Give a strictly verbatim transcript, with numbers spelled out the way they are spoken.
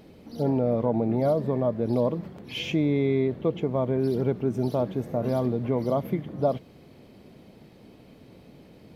în România, zona de nord, și tot ce va reprezenta acest areal geografic, dar